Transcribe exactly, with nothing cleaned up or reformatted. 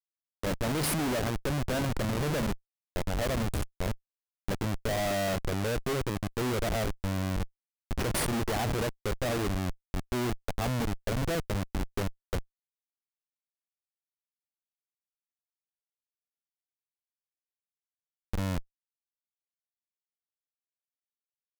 فمثلي لو هنتكلم فعلا كموهبه مهاره من الصغر، لكن كاللي هي قوه الجسديه بقى الشخص اللي بيعافي راسه بقى والتحمل والكلام ده كان